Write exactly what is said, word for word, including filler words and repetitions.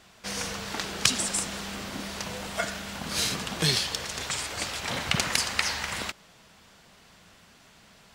Jesus. Hey.